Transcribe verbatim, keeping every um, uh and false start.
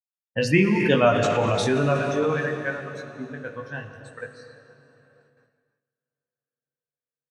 Es diu que la despoblació de la regió era encara perceptible catorze anys després.